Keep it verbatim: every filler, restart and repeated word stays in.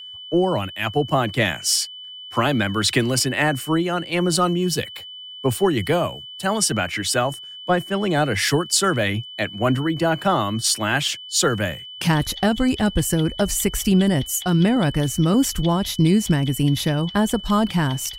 or on Apple Podcasts. Prime members can listen ad-free on Amazon Music. Before you go, tell us about yourself by filling out a short survey at Wondery.com slash survey. Catch every episode of sixty minutes, America's most watched news magazine show, as a podcast.